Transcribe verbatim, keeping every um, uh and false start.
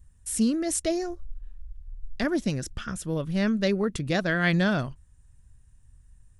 See, Miss Dale? Everything is possible of him. They were together, I know.